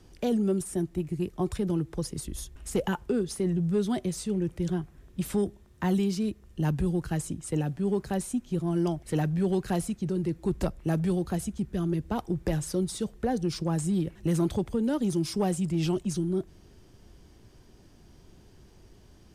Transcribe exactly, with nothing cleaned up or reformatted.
elles-mêmes s'intégrer, entrer dans le processus. C'est à eux, c'est le besoin est sur le terrain. Il faut alléger la bureaucratie. C'est la bureaucratie qui rend lent. C'est la bureaucratie qui donne des quotas. La bureaucratie qui ne permet pas aux personnes sur place de choisir. Les entrepreneurs, ils ont choisi des gens, ils ont...